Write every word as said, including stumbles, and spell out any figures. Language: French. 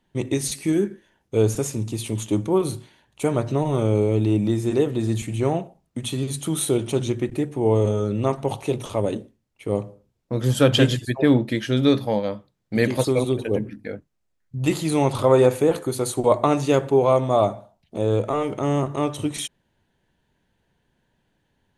Mais est-ce que, euh, ça c'est une question que je te pose, tu vois maintenant euh, les, les élèves, les étudiants utilisent tous euh, ChatGPT pour euh, n'importe quel travail, tu vois. Donc que ce soit Dès qu'ils ChatGPT ont ou quelque chose d'autre en vrai. Mais quelque chose principalement d'autre, ouais. ChatGPT, ouais. Dès qu'ils ont un travail à faire, que ça soit un diaporama, euh, un, un, un truc